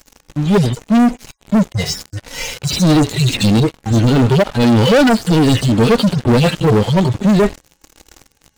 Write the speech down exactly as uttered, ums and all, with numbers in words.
Dios, es si l'électricité nous donne droit à une remastérisation de notre pouvoir pour le rendre plus